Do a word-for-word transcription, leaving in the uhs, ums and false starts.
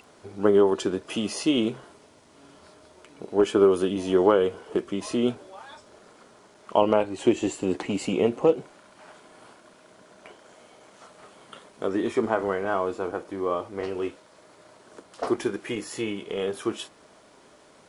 bring it over to the P C. Wish there was an easier way. Hit P C. Automatically switches to the P C input. Now the issue I'm having right now is I have to uh, manually go to the P C and switch